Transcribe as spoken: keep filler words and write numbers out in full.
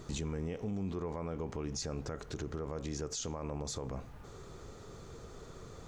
Widzimy nieumundurowanego policjanta, który prowadzi zatrzymaną osobę.